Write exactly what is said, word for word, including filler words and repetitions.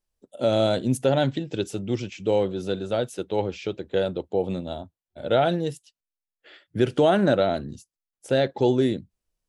Інстаграм-фільтри – це дуже чудова візуалізація того, що таке доповнена реальність. Віртуальна реальність – це коли